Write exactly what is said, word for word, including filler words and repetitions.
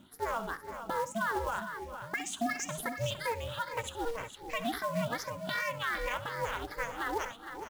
เราอะบอสเราอะมาช่วยฉันสักนิดเลยในห้องประชุมอะครั้งนี้เขาบอกว่าฉันแก้งานแล้วตั้งหลายครั้งแล้วอะ